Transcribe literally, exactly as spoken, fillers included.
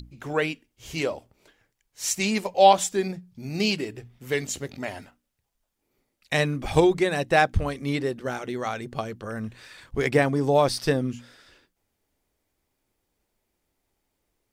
great heel. Steve Austin needed Vince McMahon. And Hogan at that point needed Rowdy Roddy Piper. And we, again, we lost him